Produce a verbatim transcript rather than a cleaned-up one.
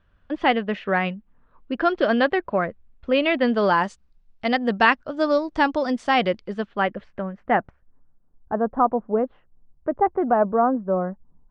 On one side of the shrine, we come to another court, plainer than the last, and at the back of the little temple inside it is a flight of stone steps, at the top of which, protected by a bronze door,